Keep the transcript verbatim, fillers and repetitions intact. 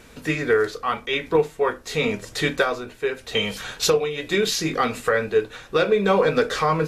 theaters on April fourteenth two thousand fifteen. So when you do see Unfriended, let me know in the comments